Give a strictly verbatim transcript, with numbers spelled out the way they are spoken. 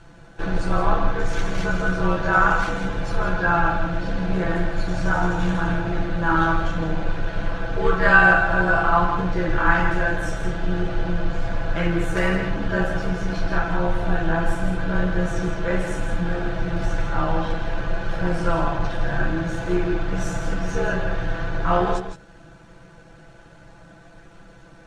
Sorgen des unseren Soldaten und Soldatinnen hier im Zusammenhang mit NATO oder äh, auch in den Einsatzgebieten entsenden, dass sie sich darauf verlassen können, dass sie bestmöglichst auch versorgt werden. Deswegen ist diese Aus